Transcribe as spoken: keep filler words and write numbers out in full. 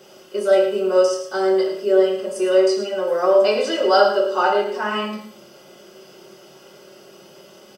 is like the most unappealing concealer to me in the world. I usually love the potted kind.